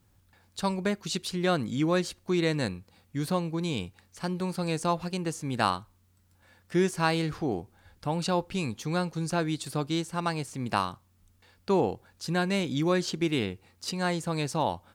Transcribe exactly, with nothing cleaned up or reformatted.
천구백구십칠년 이월 십구일에는 유성군이 산둥성에서 확인됐습니다. 그 사일 후 덩샤오핑 중앙군사위 주석이 사망했습니다. 또 지난해 이월 십일일 칭하이성에서